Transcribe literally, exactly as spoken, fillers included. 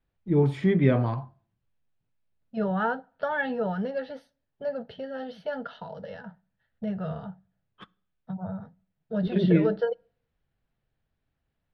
有区别吗？有啊，当然有啊，那个是那个披萨是现烤的呀，那个，嗯，我去吃，我你比真